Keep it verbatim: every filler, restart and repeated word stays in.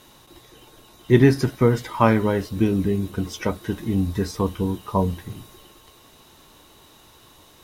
It is the first high-rise building constructed in DeSoto County.